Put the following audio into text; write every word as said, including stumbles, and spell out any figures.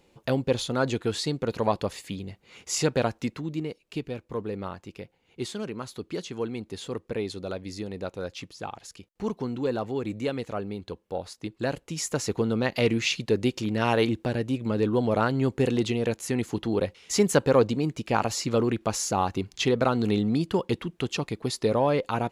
È un personaggio che ho sempre trovato affine, sia per attitudine che per problematiche, e sono rimasto piacevolmente sorpreso dalla visione data da Chip Zdarsky. Pur con due lavori diametralmente opposti, l'artista secondo me è riuscito a declinare il paradigma dell'uomo ragno per le generazioni future, senza però dimenticarsi i valori passati, celebrandone il mito e tutto ciò che questo eroe ha rappresentato